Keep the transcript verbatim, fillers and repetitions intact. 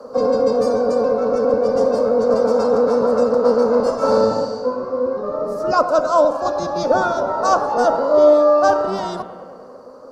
Flattern auf und in die Höhe, ach,